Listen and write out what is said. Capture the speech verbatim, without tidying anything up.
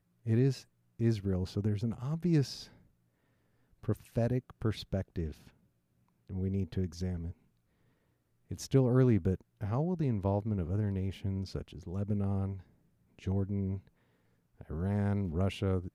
It is Israel, so there's an obvious prophetic perspective we need to examine. It's still early, but how will the involvement of other nations such as Lebanon, Jordan, Iran, Russia,